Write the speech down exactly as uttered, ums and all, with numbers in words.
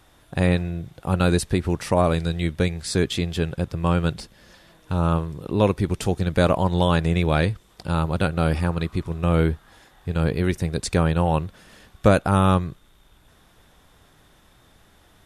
And I know there's people trialling the new Bing search engine at the moment. Um, a lot of people talking about it online anyway. Um, I don't know how many people know, you know, everything that's going on. But um,